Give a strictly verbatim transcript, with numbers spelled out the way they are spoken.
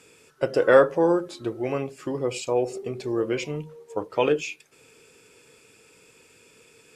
At the airport, the woman threw herself into revision for college.